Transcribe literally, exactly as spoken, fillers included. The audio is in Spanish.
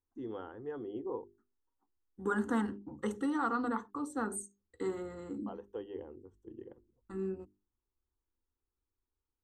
Y más, es mi amigo. Bueno, está bien. Estoy agarrando las cosas. eh, Vale, estoy llegando, estoy llegando. en-